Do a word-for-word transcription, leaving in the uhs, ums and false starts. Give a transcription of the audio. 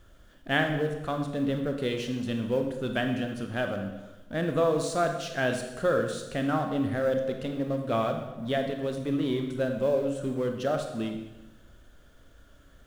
and with constant imprecations invoked the vengeance of heaven. And though such as curse cannot inherit the kingdom of God, yet it was believed that those who were justly